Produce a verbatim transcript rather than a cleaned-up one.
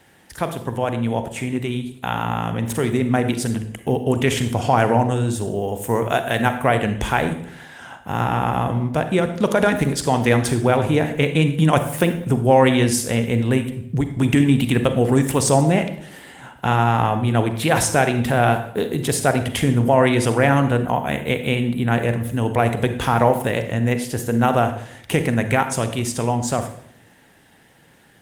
Clubs are providing you opportunity, um, and through them, maybe it's an audition for higher honours or for a, an upgrade in pay. Um, but yeah, look, I don't think it's gone down too well here. And, and you know, I think the Warriors and, and league, we, we do need to get a bit more ruthless on that. Um, you know, we're just starting to just starting to turn the Warriors around, and and you know, Adam Fonua-Blake a big part of that, and that's just another kick in the guts, I guess, to Long South.